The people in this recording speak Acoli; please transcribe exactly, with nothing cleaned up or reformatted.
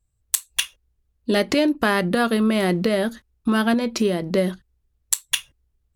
Latin pa adoki me adek mwakne tye adek.